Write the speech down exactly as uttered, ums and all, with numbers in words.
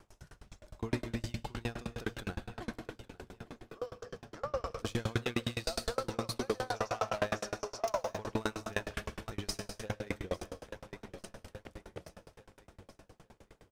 kolik lidí kvůli mě to trkne. Protože hodně lidí z tuhle dobu zrovna hraje Borderlands dva, takže si